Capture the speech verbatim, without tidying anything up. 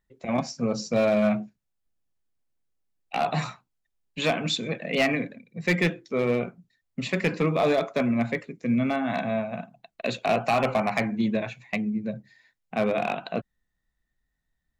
كمصر بس آه، آه، مش مش يعني فكرة آه، مش فكرة هروب قوي أكتر من فكرة إن أنا آه، أش- أتعرف على حاجة جديدة، أشوف حاجة جديدة، أبقى